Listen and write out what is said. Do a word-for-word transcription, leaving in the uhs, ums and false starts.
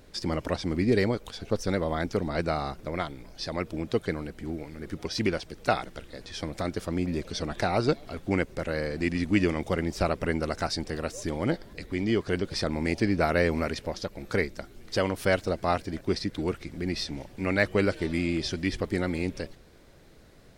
La settimana prossima vi diremo, e questa situazione va avanti ormai da, da un anno. Siamo al punto che non è, più, non è più possibile aspettare, perché ci sono tante famiglie che sono a casa, alcune per dei disguidi devono ancora iniziare a prendere la cassa integrazione, e quindi io credo che sia il momento di dare una risposta concreta. C'è un'offerta da parte di questi turchi, benissimo, non è quella che vi soddisfa pienamente.